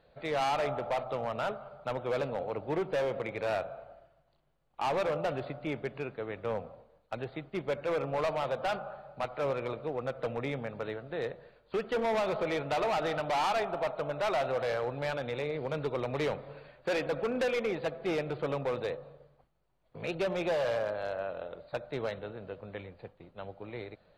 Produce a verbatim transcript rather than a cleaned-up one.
ஆராய்ந்து பார்த்தோமானால் நமக்கு விளங்கும். ஒரு குரு தேவைப்படுகிறார், அவர் வந்து அந்த சித்தியை பெற்றிருக்க வேண்டும். அந்த சித்தி பெற்றவர் மூலமாகத்தான் மற்றவர்களுக்கு உணர்த்த முடியும் என்பதை வந்து சூட்சமமாக சொல்லியிருந்தாலும் அதை நம்ம ஆராய்ந்து பார்த்தோம் என்றால் அதோட உண்மையான நிலையை உணர்ந்து கொள்ள முடியும். சரி, இந்த குண்டலினி சக்தி என்று சொல்லும் பொழுது மிக மிக சக்தி வாய்ந்தது இந்த குண்டலினி சக்தி நமக்குள்ளே இருக்கு.